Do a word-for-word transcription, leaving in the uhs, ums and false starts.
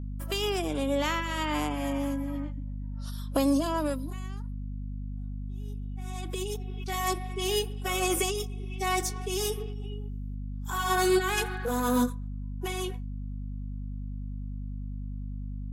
feel alive when you're around me, baby. Drive me crazy, touch me all night long, baby.